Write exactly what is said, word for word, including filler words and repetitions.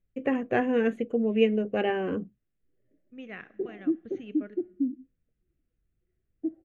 ¿Qué estás, estás así como viendo para... Mira, bueno, pues sí, por,